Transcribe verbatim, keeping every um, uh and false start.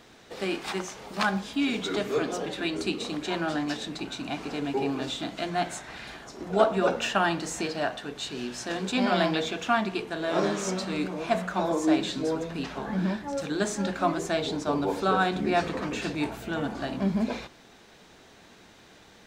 The, there's one huge difference between teaching general English and teaching academic English, and that's what you're trying to set out to achieve. So in general mm. English, you're trying to get the learners to have conversations with people, mm-hmm. to listen to conversations on the fly, and to be able to contribute fluently. Mm-hmm.